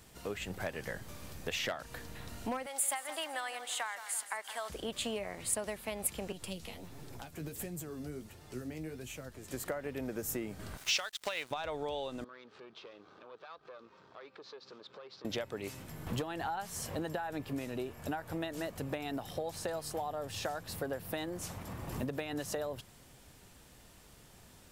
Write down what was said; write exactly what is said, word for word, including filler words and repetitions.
ocean predator, the shark. More than seventy million sharks are killed each year so their fins can be taken. After the fins are removed, the remainder of the shark is discarded into the sea. Sharks play a vital role in the marine food chain, and without them, our ecosystem is placed in jeopardy. Join us in the diving community in our commitment to ban the wholesale slaughter of sharks for their fins and to ban the sale of